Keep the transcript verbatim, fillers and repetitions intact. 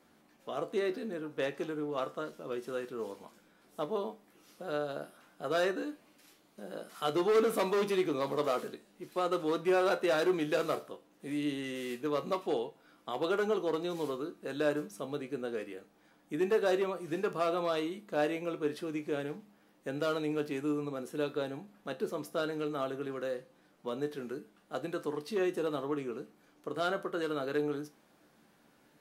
വാർത്തയായിട്ട് തന്നെ ഒരു ബാക്കിലൊരു വാർത്ത വായിച്ചതായിട്ടൊരു ഓർമ്മ. അപ്പോൾ അതായത് അതുപോലും സംഭവിച്ചിരിക്കുന്നു നമ്മുടെ നാട്ടിൽ. ഇപ്പം അത് ബോധ്യമാകാത്ത ആരും ഇല്ല എന്നർത്ഥം. ഈ ഇത് വന്നപ്പോൾ അപകടങ്ങൾ കുറഞ്ഞു എന്നുള്ളത് എല്ലാവരും സമ്മതിക്കുന്ന കാര്യമാണ്. ഇതിൻ്റെ കാര്യം ഇതിൻ്റെ ഭാഗമായി കാര്യങ്ങൾ പരിശോധിക്കാനും എന്താണ് നിങ്ങൾ ചെയ്തതെന്ന് മനസ്സിലാക്കാനും മറ്റ് സംസ്ഥാനങ്ങളിൽ നിന്ന് ആളുകൾ ഇവിടെ വന്നിട്ടുണ്ട്. അതിൻ്റെ തുടർച്ചയായി ചില നടപടികൾ പ്രധാനപ്പെട്ട ചില നഗരങ്ങളിൽ